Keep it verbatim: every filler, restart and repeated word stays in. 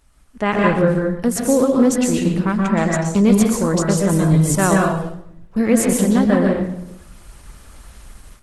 That river is full of mystery and contrast in its course as sun in itself. Where is it another?